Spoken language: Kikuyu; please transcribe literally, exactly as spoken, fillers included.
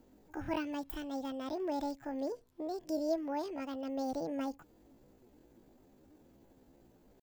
Kũhũra maita na igana rĩmwe rĩa ikũmi nĩ ngiri ĩmwe magana merĩ ma ikũmi.